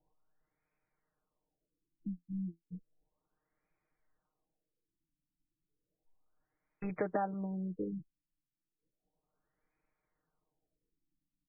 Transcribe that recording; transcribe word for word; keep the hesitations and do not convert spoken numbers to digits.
Ujú. Sí, totalmente.